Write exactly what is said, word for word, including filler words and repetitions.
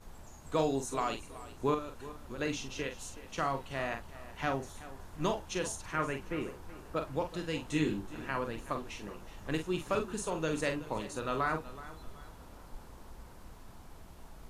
goals like work, relationships, childcare, health, not just how they feel, but what do they do and how are they functioning. And if we focus on those endpoints and allow